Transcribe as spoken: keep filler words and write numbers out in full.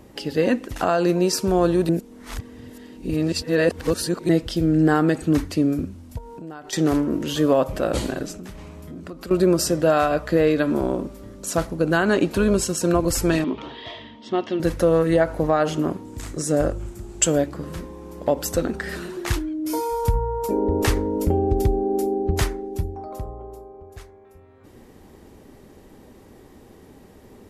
red, ali nismo ljudi i nekim nametnutim načinom života, ne znam. Trudimo se da kreiramo svakoga dana i trudimo se da se mnogo smejemo. Smatram da je to jako važno za čovekov opstanak.